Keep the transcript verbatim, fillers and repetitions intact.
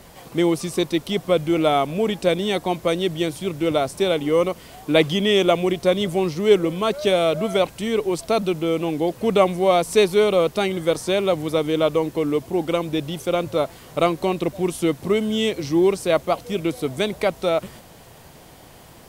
mais aussi cette équipe de la Mauritanie, accompagnée bien sûr de la Sierra Leone. La Guinée et la Mauritanie vont jouer le match d'ouverture au stade de Nongo. Coup d'envoi à seize heures, temps universel. Vous avez là donc le programme des différentes rencontres pour ce premier jour. C'est à partir de ce vingt-quatre